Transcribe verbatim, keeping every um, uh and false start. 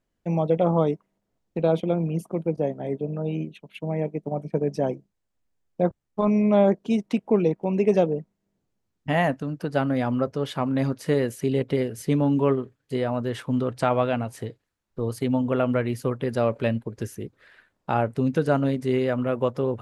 যে মজাটা হয় সেটা আসলে আমি মিস করতে চাই না, এই জন্যই সবসময় আর কি তোমাদের সাথে যাই। এখন আহ, কি ঠিক করলে, কোন দিকে যাবে? হ্যাঁ, তুমি তো জানোই আমরা তো সামনে হচ্ছে সিলেটে শ্রীমঙ্গল, যে আমাদের সুন্দর চা বাগান আছে, তো শ্রীমঙ্গল আমরা রিসোর্টে যাওয়ার প্ল্যান করতেছি। আর তুমি তো জানোই যে আমরা গত